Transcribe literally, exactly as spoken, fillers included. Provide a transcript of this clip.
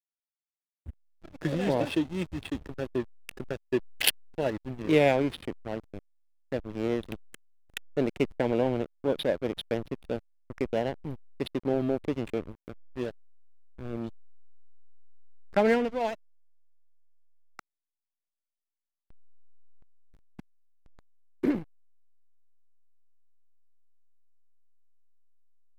Because you used to shoot, you used to shoot competitive, competitive plays, didn't you? Yeah, I used to shoot plays for several years, and then the kids come along and it works out a bit expensive, so I give that up and just did more and more pigeon shooting. So, yeah. Um, coming on the right.